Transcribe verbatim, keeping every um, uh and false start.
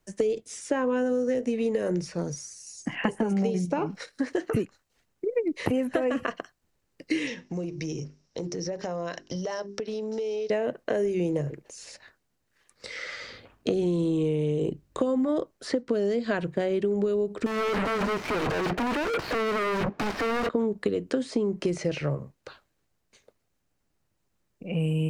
de sábado de adivinanzas. ¿Estás Muy lista? bien. Sí, sí estoy. Muy bien. Entonces acá va la primera adivinanza. Eh, ¿cómo se puede dejar caer un huevo crudo desde cierta altura sobre un piso de concreto sin que se rompa? Eh,